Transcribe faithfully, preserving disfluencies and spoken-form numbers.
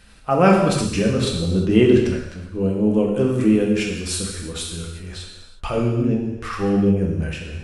I left Mister Jemison and the day detective going over every inch of the circular staircase, pounding, probing and measuring.